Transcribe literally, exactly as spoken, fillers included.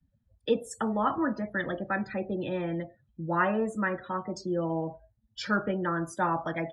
it's a lot more different. Like if I'm typing in, why is my cockatiel chirping nonstop? Like I